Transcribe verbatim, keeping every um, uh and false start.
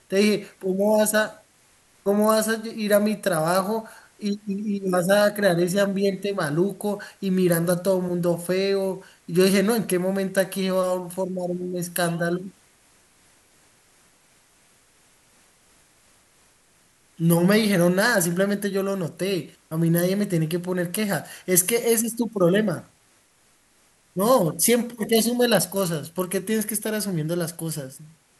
Te dije, ¿cómo vas a, cómo vas a ir a mi trabajo y, y- y vas a crear ese ambiente maluco y mirando a todo el mundo feo? Y yo dije, no, ¿en qué momento aquí va a formar un escándalo? No me dijeron nada, simplemente yo lo noté. A mí nadie me tiene que poner queja. Es que ese es tu problema. No, siempre, ¿por qué asume las cosas? ¿Por qué tienes que estar asumiendo las cosas?